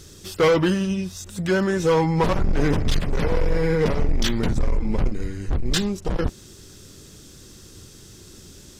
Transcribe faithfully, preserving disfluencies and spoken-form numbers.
Stubbies, give me some money. Yeah, give me some money.